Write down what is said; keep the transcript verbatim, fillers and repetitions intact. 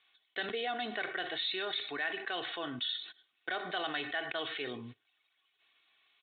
També hi ha una interpretació esporàdica al fons, prop de la meitat del film.